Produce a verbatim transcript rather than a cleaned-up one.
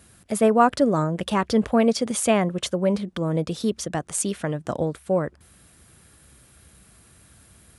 As they walked along, the captain pointed to the sand which the wind had blown into heaps about the seafront of the old fort.